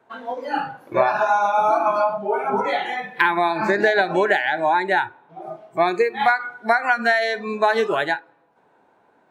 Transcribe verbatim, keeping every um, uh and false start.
Vâng. À vâng, thế đây là bố đẻ của anh đấy à? Vâng, thế bác bác năm nay bao nhiêu tuổi nhỉ?